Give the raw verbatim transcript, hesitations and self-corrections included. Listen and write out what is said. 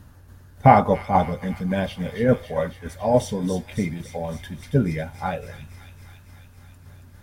Pago Pago International Airport is also located on Tutuila Island.